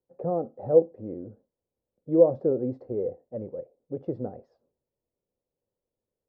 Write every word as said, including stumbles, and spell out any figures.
can't help you, you are still at least here anyway, which is nice.